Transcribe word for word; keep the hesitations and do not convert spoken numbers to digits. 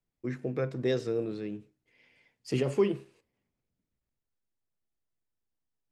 Hoje completa dez anos aí. Você já foi?